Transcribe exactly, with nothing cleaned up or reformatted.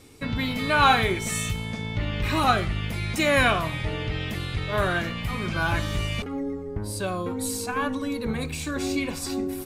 Be nice! God damn! Alright, I'll be back. So, sadly, to make sure she doesn't